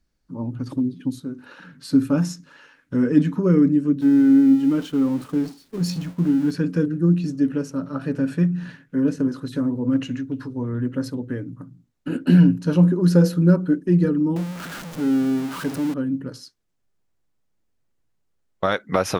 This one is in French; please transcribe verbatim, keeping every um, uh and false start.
avant que la transition se, se fasse. Euh, et du coup, ouais, au niveau de- du match euh, entre aussi du coup le, le Celta Vigo qui se déplace à, à Retafe, euh, là ça va être aussi un gros match du coup pour euh, les places européennes, quoi. Sachant que Osasuna peut également euh, prétendre à une place. Ouais, bah ça